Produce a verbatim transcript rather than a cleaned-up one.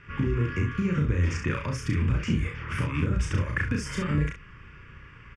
Nun in Ihre Welt der Osteopathie. Vom Nerd Talk bis zur Anekdote.